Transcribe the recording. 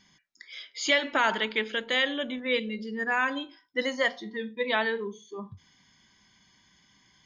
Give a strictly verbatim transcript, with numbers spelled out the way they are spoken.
Sia il padre che il fratello divenne generali dell'esercito imperiale russo.